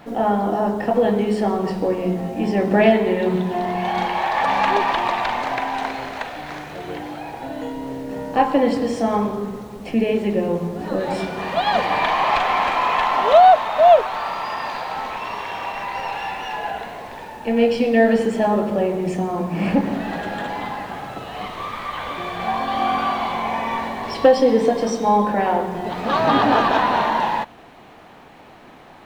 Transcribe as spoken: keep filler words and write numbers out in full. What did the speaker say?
Uh, a couple of new songs for you. These are brand new. I finished this song two days ago, so it's it makes you nervous as hell to play a new song. Especially to such a small crowd.